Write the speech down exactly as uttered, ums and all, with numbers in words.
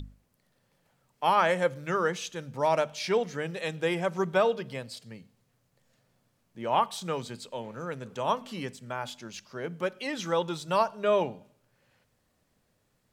I have nourished and brought up children, and they have rebelled against me. The ox knows its owner, and the donkey its master's crib, but Israel does not know.